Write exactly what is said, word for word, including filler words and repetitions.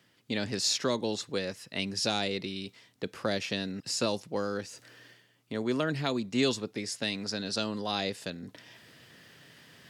you know, his struggles with anxiety, depression, self-worth. You know, we learn how he deals with these things in his own life, and